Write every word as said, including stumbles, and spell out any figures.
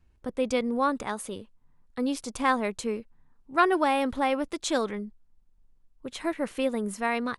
But they didn't want Elsie, and used to tell her to run away and play with the children, which hurt her feelings very much.